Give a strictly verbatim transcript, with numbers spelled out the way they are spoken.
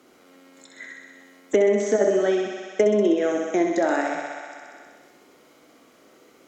Then suddenly they kneel and die.